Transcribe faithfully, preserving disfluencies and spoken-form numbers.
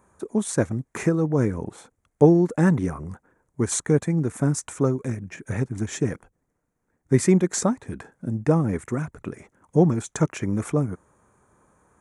or seven killer whales, old and young, were skirting the fast-flow edge ahead of the ship. They seemed excited and dived rapidly, almost touching the floe.